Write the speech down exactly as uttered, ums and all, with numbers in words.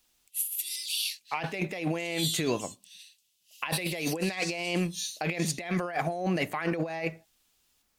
I think they win two of them. I think they win that game against Denver at home. They find a way.